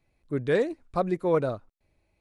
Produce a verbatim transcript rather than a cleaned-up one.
Good day, public order.